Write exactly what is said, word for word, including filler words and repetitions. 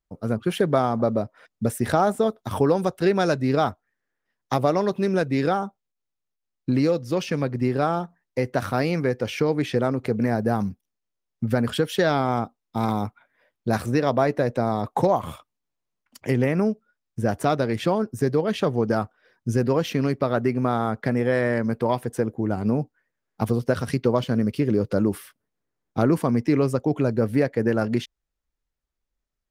אז אני חושב שבשיחה הזאת, אנחנו לא מוותרים על הדירה, אבל לא נותנים לדירה להיות זו שמגדירה את החיים ואת השווי שלנו כבני אדם. ואני חושב שלהחזיר הביתה את הכוח אלינו, זה הצעד הראשון, זה דורש עבודה, זה דורש שינוי פרדיגמה כנראה מטורף אצל כולנו, אבל זאת הדרך הכי טובה שאני מכיר להיות אלוף. האלוף אמיתי לא זקוק לגביע כדי להרגיש